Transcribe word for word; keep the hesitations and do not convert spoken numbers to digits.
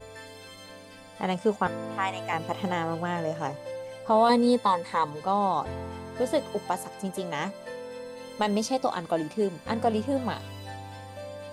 อันนั้นคือความท้าทายในการพัฒนามากๆเลยค่ะ เพราะว่านี่ตอนทำก็รู้สึกอุปสรรคจริง ๆ นะ มันไม่ใช่ตัวอัลกอริทึม อัลกอริทึมอะ